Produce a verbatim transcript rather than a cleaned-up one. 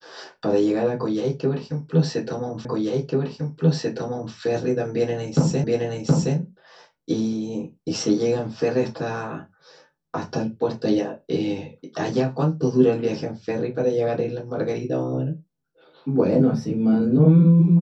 Para llegar a Coyhaique, por ejemplo, se toma un Coyhaique, por ejemplo, se toma un ferry también en Aysén, bien en Aysén, y, y se llega en ferry hasta, hasta el puerto allá. Eh, ¿allá cuánto dura el viaje en ferry para llegar a Islas Margaritas, más o menos? Bueno, así mal, no,